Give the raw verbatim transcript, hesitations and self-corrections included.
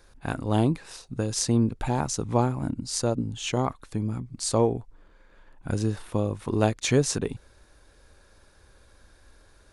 At length there seemed to pass a violent, sudden shock through my soul, as if of electricity.